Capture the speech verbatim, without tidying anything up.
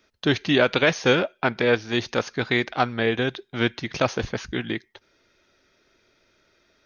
Durch die Adresse, an der sich das Gerät anmeldet, wird die Klasse festgelegt.